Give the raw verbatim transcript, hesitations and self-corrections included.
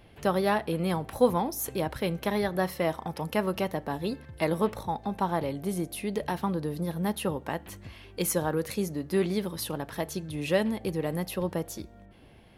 Victoria est née en Provence et après une carrière d'affaires en tant qu'avocate à Paris, elle reprend en parallèle des études afin de devenir naturopathe et sera l'autrice de deux livres sur la pratique du jeûne et de la naturopathie.